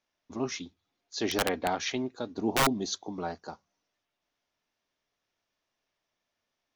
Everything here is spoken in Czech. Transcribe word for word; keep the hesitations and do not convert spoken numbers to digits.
Vloží, sežere dášeňka druhou misku mléka.